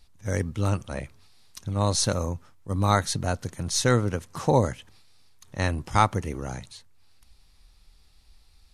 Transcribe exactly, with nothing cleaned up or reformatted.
very bluntly, and also remarks about the conservative court and property rights.